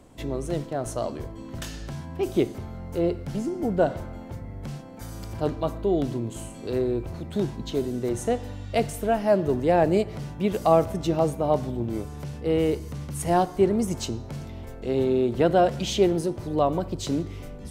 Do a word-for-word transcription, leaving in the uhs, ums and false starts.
taşımanıza imkan sağlıyor. Peki e, bizim burada tanıtmakta olduğumuz e, kutu içerisinde ise extra handle yani bir artı cihaz daha bulunuyor. E, seyahatlerimiz için e, ya da iş yerimizi kullanmak için